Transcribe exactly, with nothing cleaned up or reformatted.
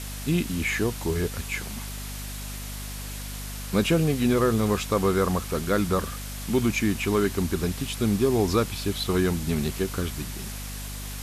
и еще кое о чем. Начальник генерального штаба вермахта Гальдер, будучи человеком педантичным, делал записи в своем дневнике каждый день.